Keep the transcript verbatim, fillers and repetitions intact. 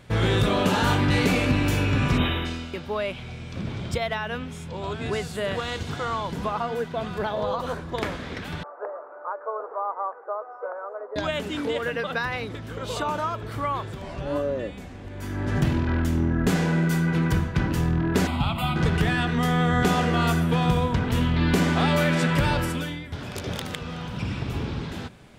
is all I need. Your boy Jed Adams oh, with the Baja Whip umbrella. Oh. I call it a bar half top, so I'm gonna do it. Quarter to bang. Shut up, Crump. Hey. I've got the camera on my phone. I wish I could sleep.